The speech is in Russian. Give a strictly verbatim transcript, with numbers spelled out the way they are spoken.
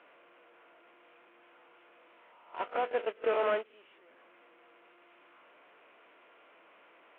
А как это все романтично.